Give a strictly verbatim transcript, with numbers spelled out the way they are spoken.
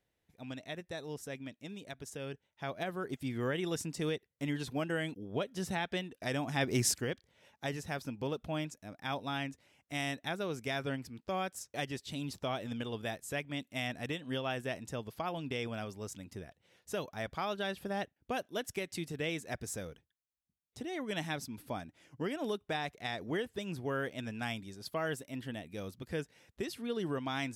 I'm going to edit that little segment in the episode. However, if you've already listened to it and you're just wondering what just happened, I don't have a script. I just have some bullet points and outlines. And as I was gathering some thoughts, I just changed thought in the middle of that segment. And I didn't realize that until the following day when I was listening to that. So I apologize for that. But let's get to today's episode. Today, we're going to have some fun. We're going to look back at where things were in the nineties as far as the internet goes, because this really reminds